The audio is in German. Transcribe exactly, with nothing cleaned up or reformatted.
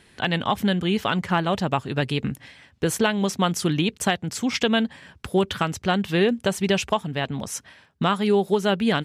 einen offenen Brief an Karl Lauterbach übergeben. Bislang muss man zu Lebzeiten zustimmen. Pro Transplant will, dass widersprochen werden muss. Mario Rosabian